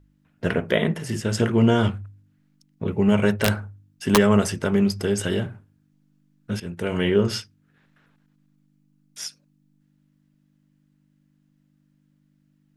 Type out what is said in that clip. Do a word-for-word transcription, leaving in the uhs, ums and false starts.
De repente, si se hace alguna, alguna reta, si le llaman así también ustedes allá, así entre amigos.